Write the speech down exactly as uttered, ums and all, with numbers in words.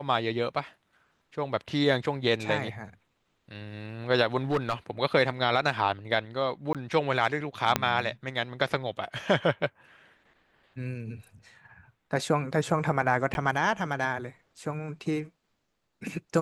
ก็มาเยอะๆปะช่วงแบบเที่ยงช่วงเย็นอะไรใช่เงี้ยฮะอืมก็จะวุ่นๆเนาะผมก็เคยทำงานร้านอาหารเหมือนกันก็วุ่นช่วงเวลาที่ลูกค้าอืมาแหละไม่มงั้นมันก็สงบอ่ะ อืมถ้าช่วงถ้าช่วงธรรมดาก็ธรรมดาธรรมดาเลยช่วงที่